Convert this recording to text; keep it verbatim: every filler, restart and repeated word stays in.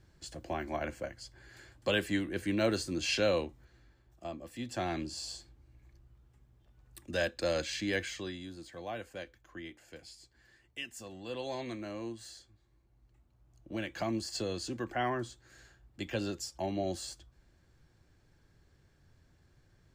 just applying light effects. But if you if you noticed in the show, um, a few times that uh, she actually uses her light effect to create fists. It's a little on the nose when it comes to superpowers, because it's almost